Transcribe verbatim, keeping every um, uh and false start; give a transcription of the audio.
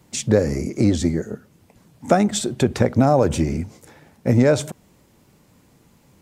each day easier. Thanks to technology, and yes,